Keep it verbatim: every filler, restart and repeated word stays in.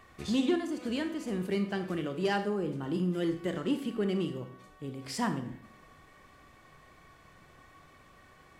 Millones de estudiantes se enfrentan con el odiado, el maligno, el terrorífico enemigo, el examen.